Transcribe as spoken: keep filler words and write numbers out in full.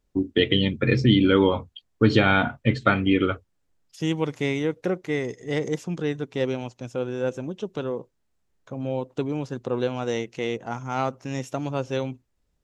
tu pequeña empresa y luego pues ya expandirla. Sí, porque yo creo que e- es un proyecto que habíamos pensado desde hace mucho, pero como tuvimos el problema de que, ajá, necesitamos hacer un